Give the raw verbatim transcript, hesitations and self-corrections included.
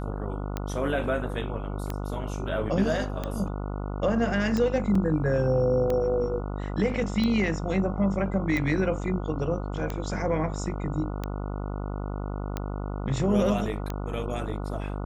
في الرعب. مش هقول لك بقى ده فيلم ولا مسلسل، بس هو مشهور قوي بدايتها اصلا. اه انا انا عايز اقول لك ان ال ليه كانت في اسمه ايه ده، محمد فراج كان بي- بيضرب فيه مخدرات مش عارف ايه وسحبها معاه في السكه دي، مش هو برافو قصدك؟ عليك برافو عليك صح.